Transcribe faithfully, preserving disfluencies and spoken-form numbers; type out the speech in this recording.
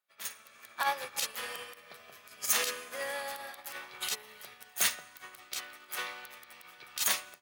I look to you to see the